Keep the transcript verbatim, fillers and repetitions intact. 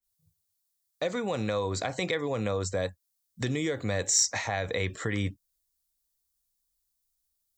everyone knows, I think everyone knows that the New York Mets have a pretty